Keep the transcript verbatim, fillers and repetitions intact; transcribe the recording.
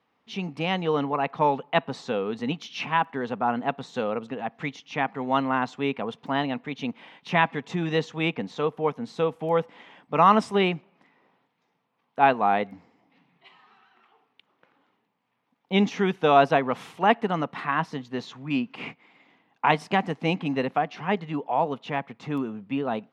teaching Daniel in what I called episodes, and each chapter is about an episode. I was gonna, I preached chapter one last week. I was planning on preaching chapter two this week, and so forth and so forth. But honestly, I lied. In truth, though, as I reflected on the passage this week, I just got to thinking that if I tried to do all of chapter two, it would be like